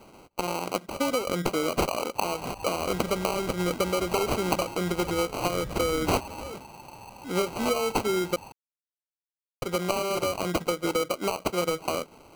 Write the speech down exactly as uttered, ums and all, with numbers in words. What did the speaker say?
uh, a portal into, uh, uh, into the mind and the, the motivation of that individual as the, the, the, the, the, the, the, the, the, the, the, the, the, the, the, the,